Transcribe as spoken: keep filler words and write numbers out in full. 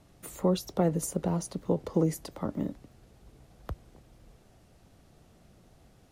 Forced by the Sebastopol Police Department.